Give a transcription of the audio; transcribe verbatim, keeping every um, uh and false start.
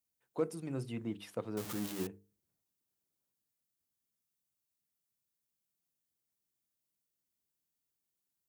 Quantos minutos de lift você tá fazendo por dia?